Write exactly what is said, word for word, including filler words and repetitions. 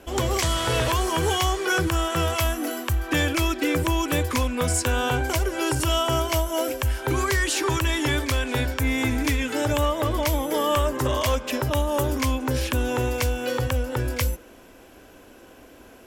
عمر من دل و دیوونه کن و سر بذار روی شونه من بیقرار تا که آروم شه.